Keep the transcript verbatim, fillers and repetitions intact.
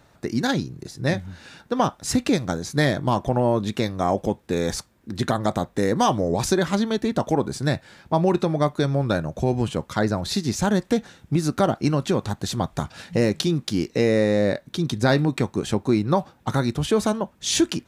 っていないんですね。うん、でまあ世間がですね、まあ、この事件が起こって時間が経ってまあもう忘れ始めていた頃ですね、まあ、森友学園問題の公文書改ざんを指示されて自ら命を絶ってしまった、えー、近畿、えー、近畿財務局職員の赤木俊夫さんの手記